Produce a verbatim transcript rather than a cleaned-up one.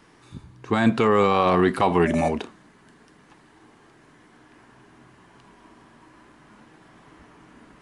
to enter uh, recovery mode.